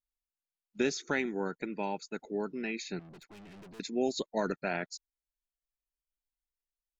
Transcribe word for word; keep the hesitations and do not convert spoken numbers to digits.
This framework involves the coordination between individuals, artifacts,